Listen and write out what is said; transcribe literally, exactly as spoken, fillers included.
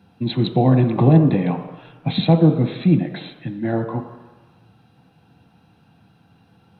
was born in Glendale, a suburb of Phoenix in Maricopa.